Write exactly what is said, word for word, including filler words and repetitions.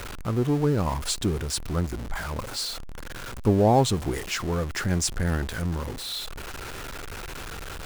a little way off stood a splendid palace, the walls of which were of transparent emeralds.